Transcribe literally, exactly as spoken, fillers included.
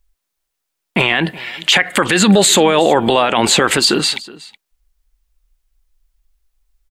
And check for visible soil or blood on surfaces.